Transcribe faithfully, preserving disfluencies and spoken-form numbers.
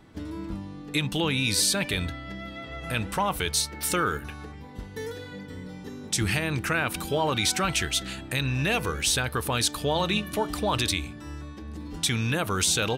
employees second, and profits third. To handcraft quality structures and never sacrifice quality for quantity. To never settle